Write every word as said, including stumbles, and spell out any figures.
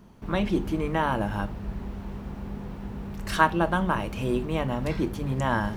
ไม่ผิดที่นิน่าเหรอครับคัดละตั้งหลายเทคเนี่ยนะไม่ผิดที่นิน่า